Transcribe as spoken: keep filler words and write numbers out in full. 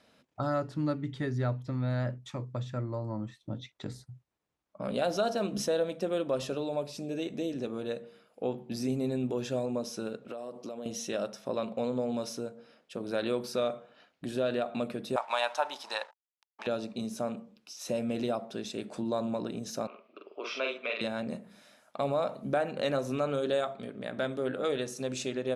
Hayatımda bir kez yaptım ve çok başarılı olmamıştım açıkçası. Ha, yani zaten seramikte böyle başarılı olmak için de değil, değil de böyle o zihninin boşalması, rahatlama hissiyatı falan onun olması çok güzel. Yoksa güzel yapma, kötü yapmaya tabii ki de birazcık insan sevmeli yaptığı şeyi kullanmalı, insan hoşuna gitmeli yani. Ama ben en azından öyle yapmıyorum yani. Ben böyle öylesine bir şeyleri